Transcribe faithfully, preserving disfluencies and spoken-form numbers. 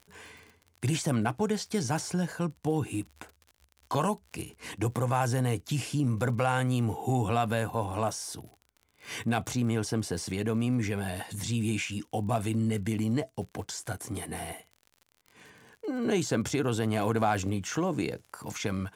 když jsem na podestě zaslechl pohyb, kroky doprovázené tichým brbláním huhlavého hlasu. Napřímil jsem se svědomím, že mé dřívější obavy nebyly neopodstatněné. Nejsem přirozeně odvážný člověk, ovšem